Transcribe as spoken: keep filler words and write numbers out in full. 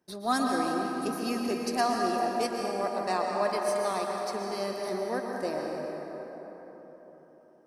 I was wondering if you could tell me a bit more about what it's like to live and work there.